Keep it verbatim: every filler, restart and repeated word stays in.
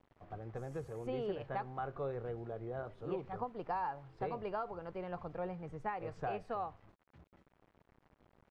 Aparentemente, según sí, dicen, está, está en un marco de irregularidad absoluta. Y está complicado, está sí. complicado porque no tienen los controles necesariarios. Exacto. Eso